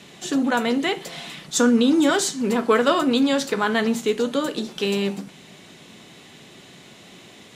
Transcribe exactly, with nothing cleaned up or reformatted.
Seguramente son niños, ¿de acuerdo? Niños que van al instituto y que